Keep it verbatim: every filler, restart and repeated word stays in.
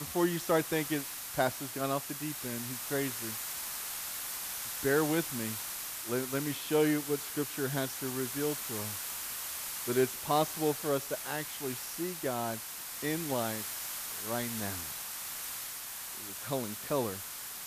before you start thinking, Pastor's gone off the deep end, he's crazy. Bear with me. Let, let me show you what Scripture has to reveal to us. That it's possible for us to actually see God in life right now. Colin Keller